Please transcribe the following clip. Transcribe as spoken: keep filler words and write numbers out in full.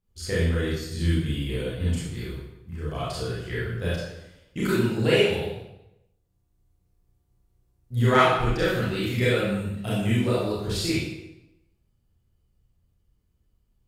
getting ready to do the uh, interview you're about to hear, that you can label your output differently if you get a, a new level of perceived.